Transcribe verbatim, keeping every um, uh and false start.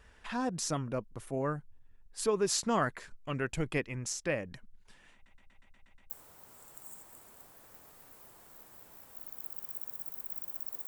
had summed up before, so the Snark undertook it instead.